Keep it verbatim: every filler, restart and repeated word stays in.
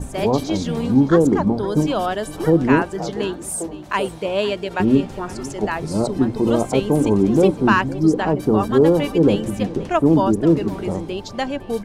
sete de junho, às quatorze horas, na Casa de Leis. A ideia é debater com a sociedade sul-mato-grossense os impactos da reforma da Previdência proposta pelo presidente da República